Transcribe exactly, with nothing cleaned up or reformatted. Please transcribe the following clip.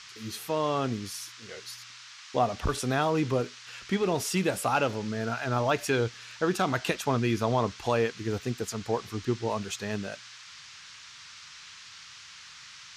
he's fun. He's, you know, a lot of personality, but people don't see that side of him, man. And I like to, every time I catch one of these, I want to play it because I think that's important for people to understand that.